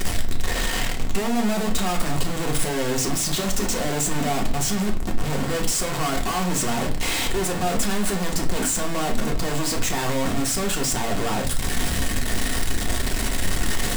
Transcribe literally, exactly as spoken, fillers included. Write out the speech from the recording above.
During another talk on kindred affairs, it was suggested to Edison that, as he had worked so hard all his life, it was about time for him to take somewhat of the pleasures of travel and the social side of life.